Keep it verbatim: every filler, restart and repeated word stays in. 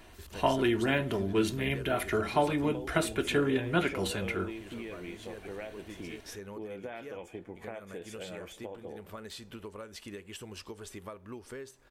Holly Randall was named after Hollywood Presbyterian Medical Center.